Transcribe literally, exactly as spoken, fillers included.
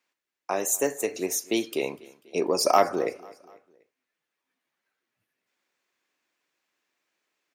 Aesthetically speaking, it was ugly.